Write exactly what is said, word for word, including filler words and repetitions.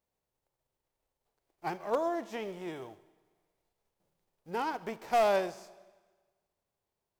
I'm urging you, not because